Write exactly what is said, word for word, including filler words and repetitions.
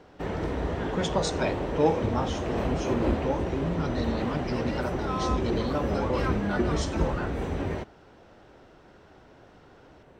Questo aspetto, rimasto insoluto, è una delle maggiori caratteristiche del lavoro in questione.